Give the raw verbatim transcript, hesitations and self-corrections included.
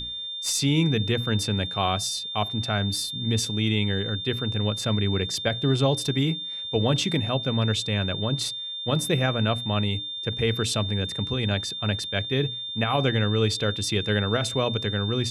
seeing the difference in the costs, oftentimes misleading or, or different than what somebody would expect the results to be. But once you can help them understand that once once they have enough money to pay for something that's completely unex- unexpected, now they're going to really start to see it. They're going to rest well, but they're going to really